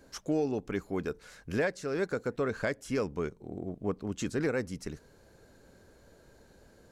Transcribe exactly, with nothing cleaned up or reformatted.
в школу приходят, для человека, который хотел бы вот, учиться, или родителей.